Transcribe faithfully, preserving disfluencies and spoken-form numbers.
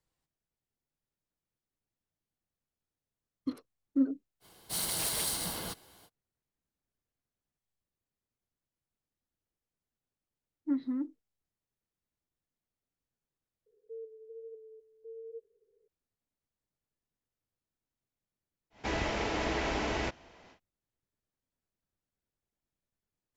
Hı. Hı hı.